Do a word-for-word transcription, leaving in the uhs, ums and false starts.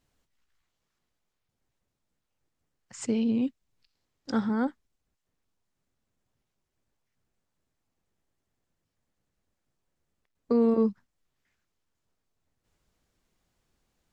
Sí, ajá, uh,